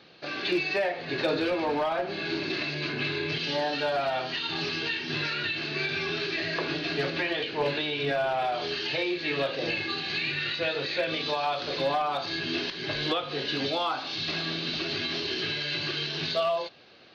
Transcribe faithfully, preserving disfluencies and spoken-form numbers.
too thick because it will run, and uh, your finish will be uh, hazy looking instead of the semi-gloss or gloss look that you want. So